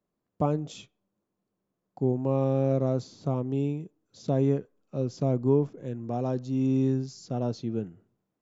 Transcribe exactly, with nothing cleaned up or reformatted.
Punch Coomaraswamy Syed Alsagoff and Balaji Sadasivan